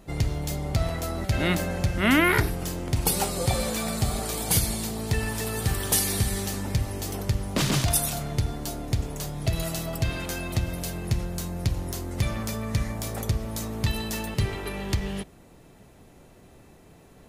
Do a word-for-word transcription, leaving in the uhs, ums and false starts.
Mm. Mm.